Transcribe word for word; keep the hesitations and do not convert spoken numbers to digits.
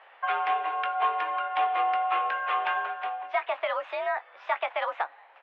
Cher Castelroussine, cher Castelroussin.